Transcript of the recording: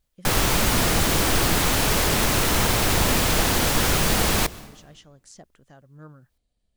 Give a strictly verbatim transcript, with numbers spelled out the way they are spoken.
Which I shall accept without a murmur.